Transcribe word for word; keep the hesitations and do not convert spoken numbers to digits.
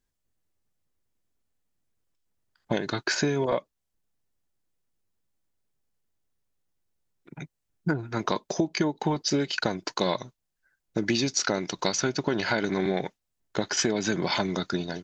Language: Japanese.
はい、学生は、うんなんか公共交通機関とか美術館とかそういうところに入るのも学生は全部半額になり